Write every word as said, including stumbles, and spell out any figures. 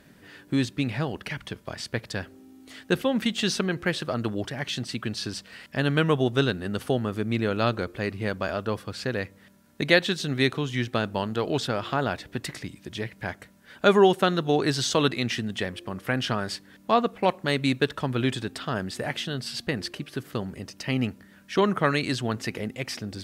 who is being held captive by Spectre. The film features some impressive underwater action sequences and a memorable villain in the form of Emilio Largo, played here by Adolfo Celle. The gadgets and vehicles used by Bond are also a highlight, particularly the jetpack. Overall, Thunderball is a solid entry in the James Bond franchise. While the plot may be a bit convoluted at times, the action and suspense keeps the film entertaining. Sean Connery is once again excellent as